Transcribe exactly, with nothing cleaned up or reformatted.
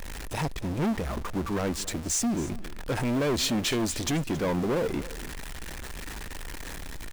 that no doubt would rise to the ceiling, unless you chose to drink it on the way.